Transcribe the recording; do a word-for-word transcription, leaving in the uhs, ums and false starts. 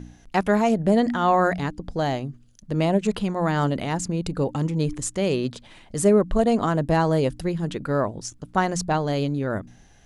After I had been an hour at the play, the manager came around and asked me to go underneath the stage as they were putting on a ballet of three hundred girls, the finest ballet in Europe.